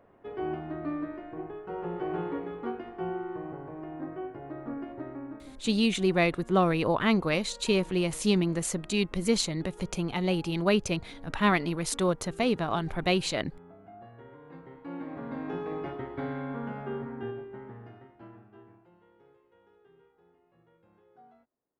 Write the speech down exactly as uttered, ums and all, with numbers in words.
She usually rode with Laurie or Anguish, cheerfully assuming the subdued position befitting a lady-in-waiting, apparently restored to favour on probation.